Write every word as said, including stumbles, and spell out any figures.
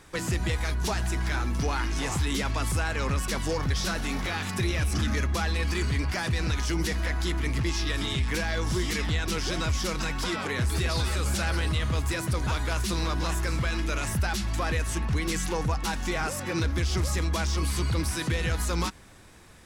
По себе как Ватикан-два. Если я базарю, разговор лишь о деньгах. Трецкий вербальный дриблинг, в каменных джунглях как Киплинг. Бич, я не играю в игры, мне нужен офшор на Кипре. Сделал все сам, и не был детством богатством обласкан Бендера. Стаб, творец судьбы, ни слова о фиаско. Напишу всем вашим сукам, соберется ма...